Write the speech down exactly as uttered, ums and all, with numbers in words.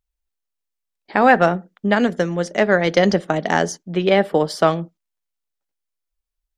However, none of them was ever identified as "The Air Force Song".